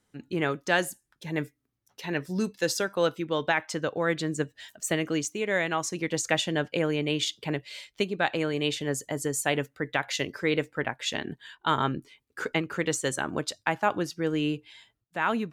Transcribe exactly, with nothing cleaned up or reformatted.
you know, does kind of kind of loop the circle, if you will, back to the origins of, of Senegalese theater, and also your discussion of alienation, kind of thinking about alienation as, as a site of production, creative production, um, cr- and criticism, which I thought was really valuable